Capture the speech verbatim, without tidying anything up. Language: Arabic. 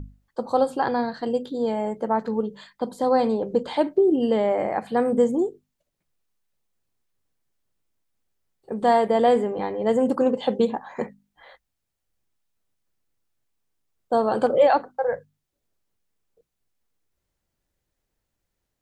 طب خلاص، لا انا هخليكي آه، تبعتهولي. طب ثواني، بتحبي ال- افلام ديزني؟ ده ده لازم، يعني لازم تكوني بتحبيها. طب طب ايه اكتر؟